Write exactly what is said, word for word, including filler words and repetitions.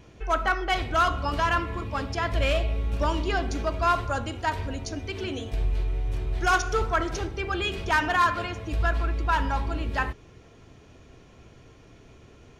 पट्टामुंडाई block Gangarampur panchayat रे बंगीय युवक प्रदीप दास खोली क्लिनिक। प्लस टू पढ़ी बोली कैमेरा आगे स्वीकार कर नकली डाक्टर